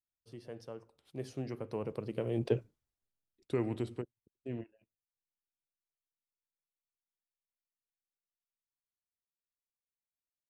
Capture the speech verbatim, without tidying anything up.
sì, senza alc- nessun giocatore praticamente. Tu hai avuto esperienze simili?